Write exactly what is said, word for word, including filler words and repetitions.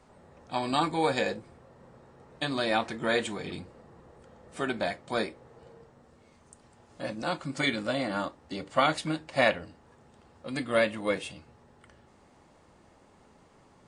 I will now go ahead and lay out the graduating for the back plate. I have now completed laying out the approximate pattern of the graduation.